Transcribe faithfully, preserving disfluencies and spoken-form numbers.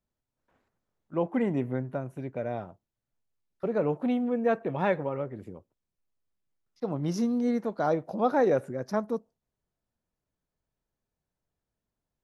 ろくにんで分担するから、それがろくにんぶんであっても早く回るわけですよ。しかもみじん切りとか、ああいう細かいやつがちゃんと